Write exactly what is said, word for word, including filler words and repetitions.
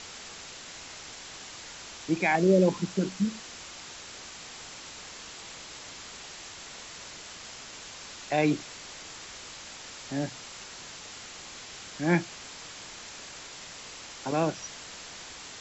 ليك عليها لو خسرتي. اي ها ها خلاص.